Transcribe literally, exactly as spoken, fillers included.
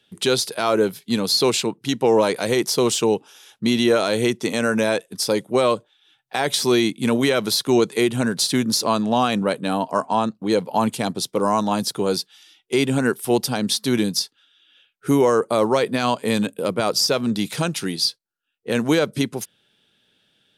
just out of, you know, social, people are like, I hate social media. I hate the internet. It's like, well, actually, you know, we have a school with eight hundred students online right now. Our on we have on campus, but our online school has eight hundred full-time students who are uh, right now in about seventy countries. And we have people